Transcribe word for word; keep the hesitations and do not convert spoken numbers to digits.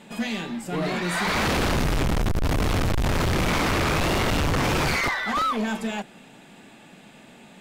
fans. I'm going to say. I think we have to ask.